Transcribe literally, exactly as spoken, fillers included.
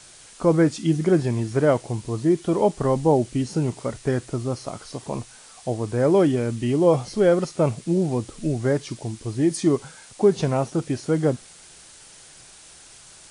kao već izgrađeni zreo kompozitor oprobao u pisanju kvarteta za saksofon. Ovo delo je bilo svojevrstan uvod u veću kompoziciju koja će nastati svega